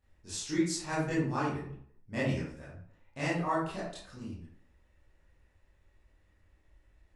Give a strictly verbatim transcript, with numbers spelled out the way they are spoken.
The streets have been widened, many of them, and are kept clean.